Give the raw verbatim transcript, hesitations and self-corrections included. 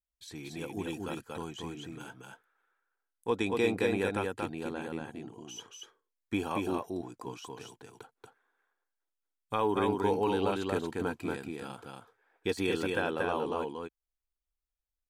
Siiniä uni karttoi silmää. Otin kenkäni ja takkini ja lähdin ulos. Piha uhui kosteutta. Aurinko oli laskenut mäkien taa, ja siellä täällä lauloi